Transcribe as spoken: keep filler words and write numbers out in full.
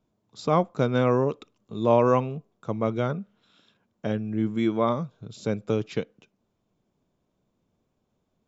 South Canal Road Lorong Kembagan and Revival Centre Church